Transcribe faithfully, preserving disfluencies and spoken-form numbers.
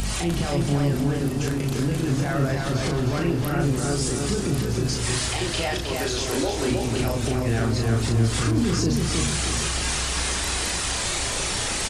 In California, when the Liquid Paradise was running around flipping business and cash flow business remotely in California and Arizona.